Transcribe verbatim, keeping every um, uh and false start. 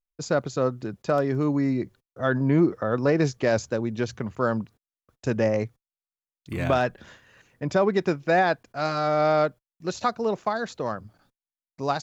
this episode to tell you who we our new our latest guest that we just confirmed today. Yeah. But until we get to that, uh, let's talk a little Firestorm. The last